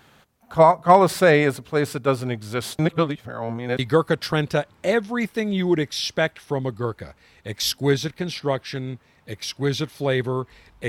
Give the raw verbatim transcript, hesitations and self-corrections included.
Colossae is a place that doesn't exist. The Gurkha Trenta, everything you would expect from a Gurkha. Exquisite construction, exquisite flavor,